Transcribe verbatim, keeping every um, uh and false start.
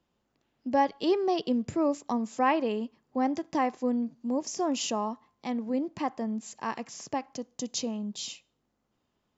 But it may improve on Friday when the typhoon moves onshore and wind patterns are expected to change.